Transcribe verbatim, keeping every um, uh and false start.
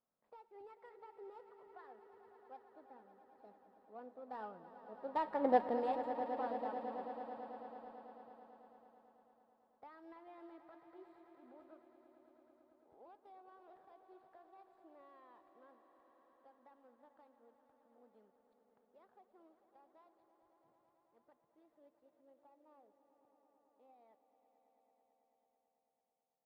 Статую некогда-то мяч покупал. Вот туда он, сейчас, вон туда он. Вот туда когда-то мяч покупал. Там, наверное, подписчики будут. Вот я вам и хочу сказать, на, на, когда мы заканчивать будем. Я хочу вам сказать, подписывайтесь на канал. Э,